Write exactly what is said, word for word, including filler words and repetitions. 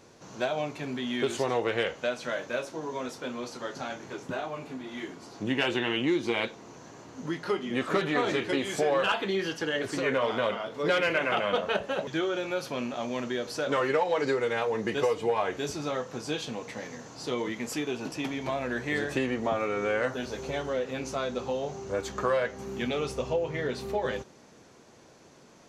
That one can be used. This one over here. That's right. That's where we're going to spend most of our time because that one can be used. You guys are going to use that. We could use it. You could use it before. We're not going to use it today. For you. No, no, no, no, no, no, no, no. You do it in this one, I'm going to be upset. No, you don't want to do it in that one because this, why? This is our positional trainer. So you can see there's a T V monitor here. There's a T V monitor there. There's a camera inside the hole. That's correct. You'll notice the hole here is four inches.